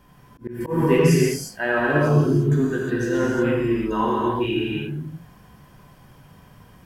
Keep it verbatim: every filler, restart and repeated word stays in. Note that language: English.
Before this, I always looked to the desert when we long heat.